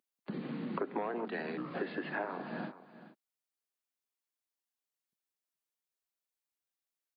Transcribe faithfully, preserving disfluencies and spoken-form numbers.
Good morning, Dave. This is Hal.